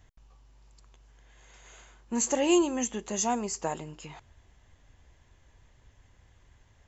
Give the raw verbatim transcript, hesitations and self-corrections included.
настроение между этажами и сталинки